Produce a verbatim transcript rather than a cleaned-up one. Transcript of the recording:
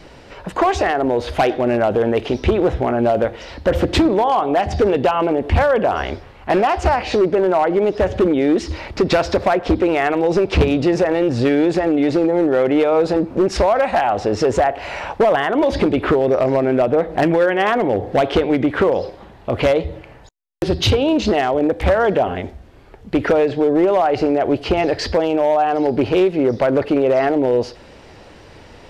Of course animals fight one another and they compete with one another, but for too long that's been the dominant paradigm. And that's actually been an argument that's been used to justify keeping animals in cages and in zoos and using them in rodeos and in slaughterhouses, is that, well, animals can be cruel to one another, and we're an animal. Why can't we be cruel? Okay? There's a change now in the paradigm, because we're realizing that we can't explain all animal behavior by looking at animals